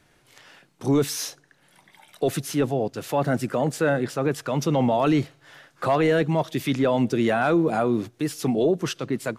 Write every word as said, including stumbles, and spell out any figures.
Berufsoffizier geworden. Vorher haben sie ganz, ich sage jetzt, ganz normale Karriere gemacht, wie viele andere auch, auch bis zum Oberst. Da gibt es auch